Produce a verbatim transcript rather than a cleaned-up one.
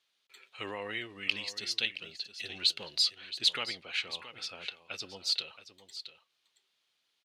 Harari released a statement in response, describing Bashar Assad as a monster.